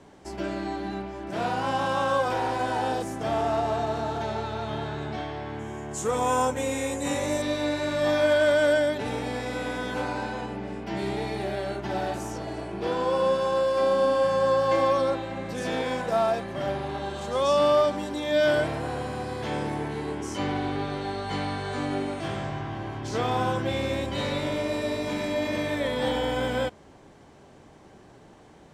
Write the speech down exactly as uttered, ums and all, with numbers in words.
Draw me near, near, near, blessed Lord, to thy presence. Draw me near, draw me near.